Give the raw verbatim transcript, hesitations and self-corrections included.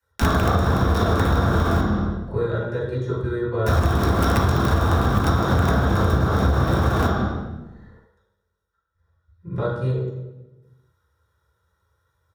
कोई अंदर की छुपी हुई बात। बाकी